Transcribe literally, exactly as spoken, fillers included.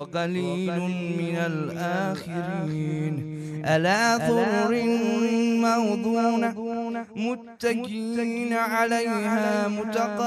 وقليل من الآخرين على ثرر موضونة متكئين عليها متقابلين